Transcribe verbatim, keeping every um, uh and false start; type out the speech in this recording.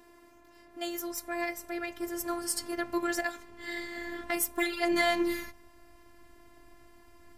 Nasal spray, I spray my kids' noses to get their boogers out. I spray and then